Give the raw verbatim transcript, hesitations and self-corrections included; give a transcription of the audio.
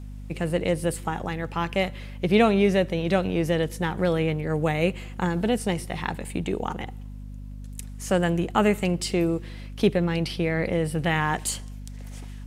because it is this flat liner pocket. If you don't use it, then you don't use it. It's not really in your way, um, but it's nice to have if you do want it. So then the other thing to keep in mind here is that